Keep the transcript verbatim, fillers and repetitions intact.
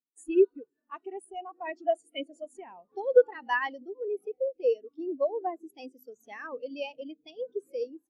município a crescer na parte da assistência social. Todo o trabalho do município inteiro que envolva a assistência social, ele, é, ele tem que ser